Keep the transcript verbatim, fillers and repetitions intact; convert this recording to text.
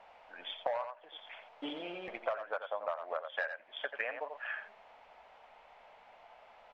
esportes e revitalização da rua sete de setembro.